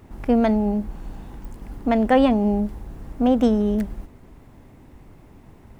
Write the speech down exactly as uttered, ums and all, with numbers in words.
คือมันมันก็ยังไม่ดี